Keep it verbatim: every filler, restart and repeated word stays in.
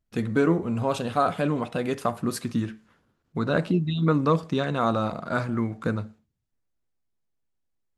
تجبره ان هو عشان يحقق حلمه محتاج يدفع فلوس كتير. وده اكيد بيعمل ضغط يعني على اهله وكده.